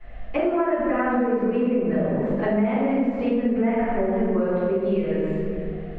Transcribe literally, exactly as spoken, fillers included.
In one of Garnway's weaving mills, a man named Stephen Blackwell had worked for years.